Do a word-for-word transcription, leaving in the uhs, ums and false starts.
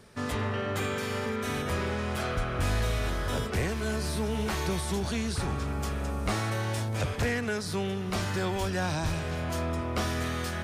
Apenas um teu sorriso, apenas um teu olhar